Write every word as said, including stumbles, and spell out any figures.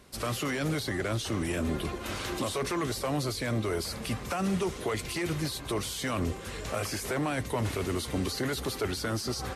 Están subiendo y seguirán subiendo. Nosotros lo que estamos haciendo es quitando cualquier distorsión al sistema de compras de los combustibles costarricenses